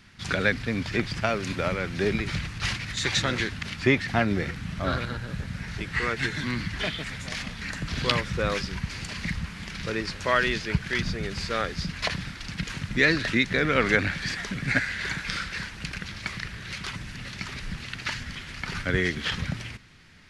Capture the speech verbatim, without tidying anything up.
Collecting six thousand dollars daily. Six hundred. Six hundred. Oh. He collected twelve thousand, but his party is increasing in size. Yes, he can organize. Hare Krishna.